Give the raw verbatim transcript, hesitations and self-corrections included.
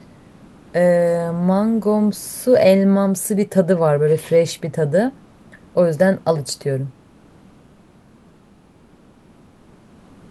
Ee, mangomsu, elmamsı bir tadı var. Böyle fresh bir tadı. O yüzden alıç diyorum.